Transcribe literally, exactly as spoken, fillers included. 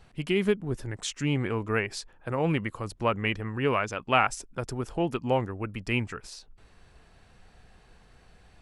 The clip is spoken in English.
He gave it with an extreme ill grace, and only because blood made him realize at last that to withhold it longer would be dangerous.